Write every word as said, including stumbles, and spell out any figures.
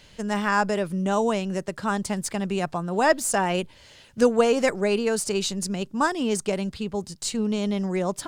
in the habit of knowing that the content's going to be up on the website. The way that radio stations make money is getting people to tune in in real